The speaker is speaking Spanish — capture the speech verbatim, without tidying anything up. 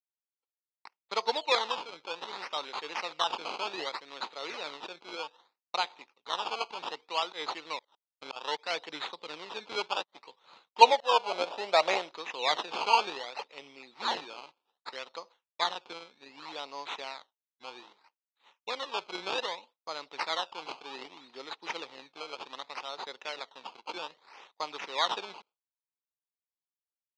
Pero ¿cómo podemos entonces establecer esas bases sólidas en nuestra vida, en un sentido práctico? Ya no solo conceptual de decir, no, la roca de Cristo, pero en un sentido práctico. ¿Cómo puedo poner fundamentos o bases sólidas en mi vida, ¿cierto?, para que mi vida no sea medida? Bueno, lo primero, para empezar a construir, y yo les puse el ejemplo de la semana pasada acerca de la construcción, cuando se va a hacer un